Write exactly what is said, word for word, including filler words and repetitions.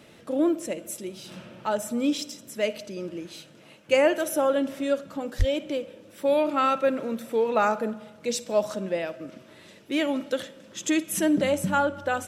grundsätzlich als nicht zweckdienlich. Gelder sollen für konkrete Vorhaben und Vorlagen gesprochen werden. Wir unterstützen deshalb, dass